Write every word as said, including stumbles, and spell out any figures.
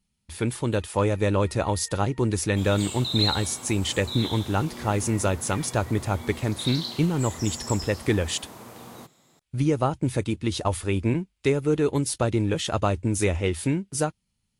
fünfhundert Feuerwehrleute aus drei Bundesländern und mehr als zehn Städten und Landkreisen seit Samstagmittag bekämpfen, immer noch nicht komplett gelöscht. Wir warten vergeblich auf Regen, der würde uns bei den Löscharbeiten sehr helfen, sagt